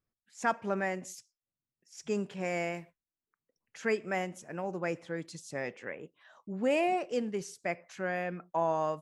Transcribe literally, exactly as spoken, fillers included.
supplements, skincare, treatments, and all the way through to surgery. Where in this spectrum of